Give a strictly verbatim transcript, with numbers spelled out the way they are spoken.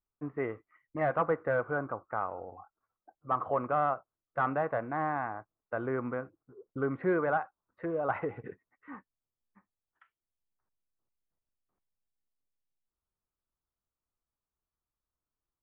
นั่นสิเนี่ยต้องไปเจอเพื่อนเก่าๆบางคนก็จำได้แต่หน้าแต่ลืมไปลืมชื่อไปละชื่ออะไร